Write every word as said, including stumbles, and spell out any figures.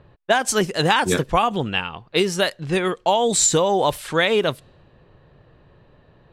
That's like that's yeah. the problem now, is that they're all so afraid of